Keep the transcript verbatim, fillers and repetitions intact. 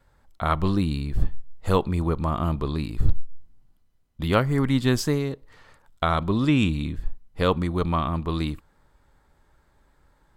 I believe, help me with my unbelief. Do y'all hear what he just said? I believe, help me with my unbelief.